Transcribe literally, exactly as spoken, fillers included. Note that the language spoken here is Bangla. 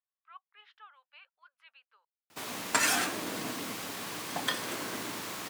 প্রকৃষ্ট রূপে উজ্জীবিত।